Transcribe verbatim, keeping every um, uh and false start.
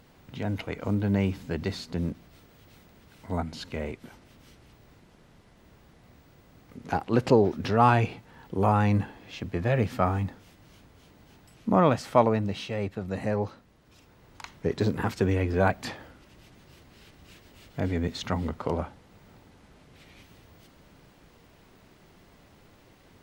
gently underneath the distant landscape. That little dry line should be very fine, more or less following the shape of the hill, but it doesn't have to be exact. Maybe a bit stronger colour.